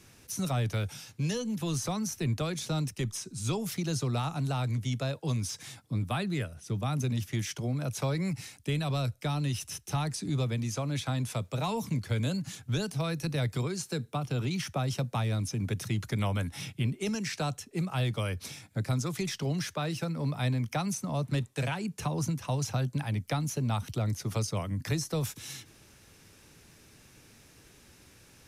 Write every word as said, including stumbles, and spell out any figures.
Spitzenreiter. Nirgendwo sonst in Deutschland gibt es so viele Solaranlagen wie bei uns. Und weil wir so wahnsinnig viel Strom erzeugen, den aber gar nicht tagsüber, wenn die Sonne scheint, verbrauchen können, wird heute der größte Batteriespeicher Bayerns in Betrieb genommen. In Immenstadt im Allgäu. Er kann so viel Strom speichern, um einen ganzen Ort mit dreitausend Haushalten eine ganze Nacht lang zu versorgen. Christoph,